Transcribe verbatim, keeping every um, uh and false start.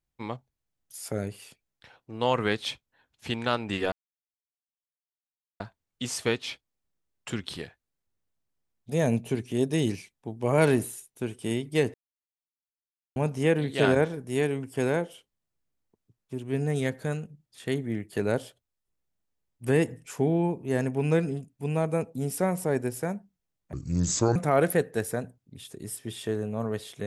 Mı? Say. Norveç, Finlandiya, İsveç, Türkiye. Yani Türkiye değil. Bu bariz. Türkiye'yi geç. Ama diğer Yani ülkeler, diğer ülkeler birbirine yakın şey bir ülkeler. Ve çoğu yani bunların bunlardan insan say desen, İnsan tarif et desen işte İsviçreli, Norveçli